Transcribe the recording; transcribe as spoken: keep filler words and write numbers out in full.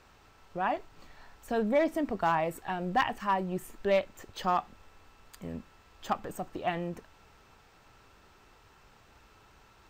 right? So very simple, guys. Um, that is how you split, chop, and chop bits off the end